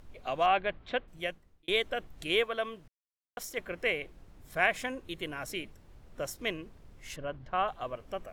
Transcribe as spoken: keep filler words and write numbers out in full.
अवागच्छत् यत् एतत् केवलं तस्य कृते फ्याशन् इति नासीत्, तस्मिन् श्रद्धा अवर्तत।